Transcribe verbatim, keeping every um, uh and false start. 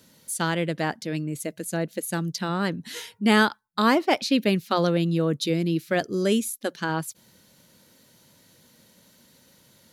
excited about doing this episode for some time. Now, I've actually been following your journey for at least the past